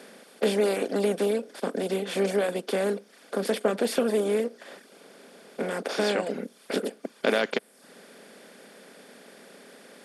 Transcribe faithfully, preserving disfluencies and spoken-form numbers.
je vais l'aider, enfin l'aider, je vais jouer avec elle. Comme ça, je peux un peu surveiller. Mais après... Euh... Elle a